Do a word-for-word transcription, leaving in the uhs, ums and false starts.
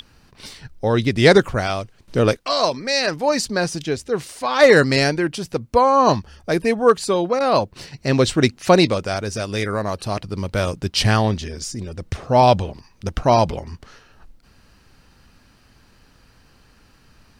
Or you get the other crowd. They're like, oh, man, voice messages, they're fire, man. They're just a bomb. Like, they work so well. And what's really funny about that is that later on I'll talk to them about the challenges, you know, the problem, the problem